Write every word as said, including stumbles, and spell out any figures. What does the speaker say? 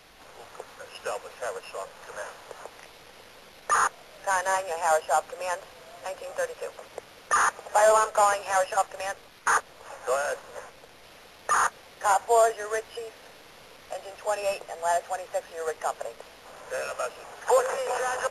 Establish Howard Sharp Command. Car nine, your Howard Sharp Command, nineteen thirty-two. Fire alarm calling Howard Sharp Command. Go ahead. Car four is your R I D chief, engine twenty-eight and ladder twenty-six, your R I D company. Yeah, I'm fourteen,